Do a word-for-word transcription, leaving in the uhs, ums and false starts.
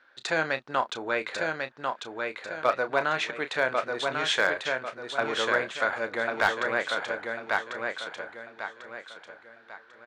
determined not to wake her, determined not to wake her, but that when I should return from this new search, I would arrange for her going back to Exeter, going back to Exeter, going back to Exeter, going back to Exeter.